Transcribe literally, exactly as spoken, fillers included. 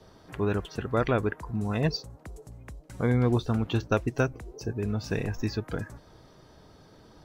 poder observarla, a ver cómo es. A mí me gusta mucho este hábitat, se ve, no sé, así súper